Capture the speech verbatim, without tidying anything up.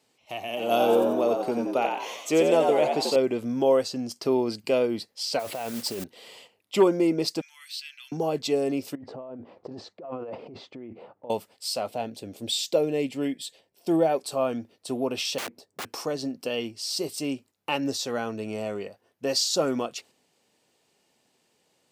Hello and welcome back to another episode of Morrison's Tours Goes Southampton. Join me, Mister Morrison, on my journey through time to discover the history of Southampton, from Stone Age roots throughout time to what has shaped the present day city and the surrounding area. There's so much